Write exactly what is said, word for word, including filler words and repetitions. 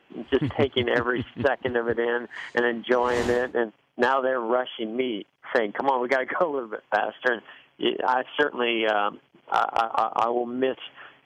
just taking every second of it in and enjoying it. And now they're rushing me, saying, come on, we got to go a little bit faster. And I certainly, um, I, I, I will miss